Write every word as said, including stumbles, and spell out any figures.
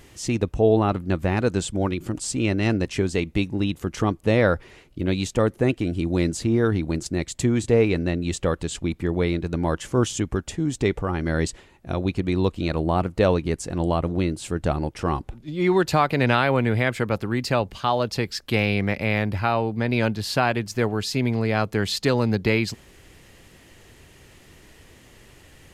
See the poll out of Nevada this morning from C N N that shows a big lead for Trump there. You know, you start thinking he wins here, he wins next Tuesday, and then you start to sweep your way into the March first Super Tuesday primaries. Uh, we could be looking at a lot of delegates and a lot of wins for Donald Trump. You were talking in Iowa, New Hampshire about the retail politics game and how many undecideds there were seemingly out there still in the days